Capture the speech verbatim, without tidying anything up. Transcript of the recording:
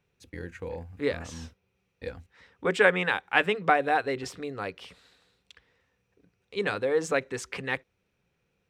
spiritual. Yes. Um, yeah. Which, I mean, I, I think by that they just mean like, you know, there is like this connect